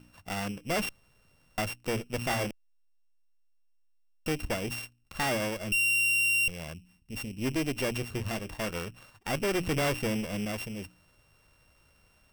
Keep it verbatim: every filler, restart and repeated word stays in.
And let's ask the, the following twice, Kyle and one. You be the judges who had it harder. I voted for Nelson, and Nelson is